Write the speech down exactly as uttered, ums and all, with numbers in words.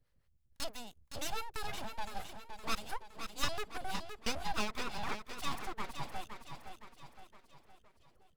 ఇది నిరంతరం ఉంటుంది మరియు ఎల్లప్పుడూ అన్ని రంగాలలో చేర్చబడుతుంది.